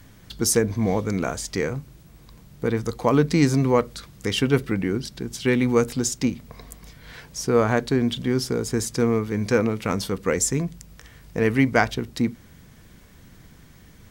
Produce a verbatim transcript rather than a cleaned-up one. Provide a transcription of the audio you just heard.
percent more than last year. But if the quality isn't what they should have produced, it's really worthless tea. So I had to introduce a system of internal transfer pricing, and every batch of tea